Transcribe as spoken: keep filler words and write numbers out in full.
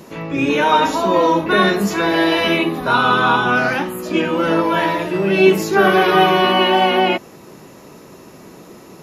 Be our hope and strength, our rescuer when we stray.